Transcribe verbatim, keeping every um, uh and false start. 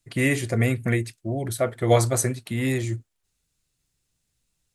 Queijo também com leite puro, sabe? Que eu gosto bastante de queijo.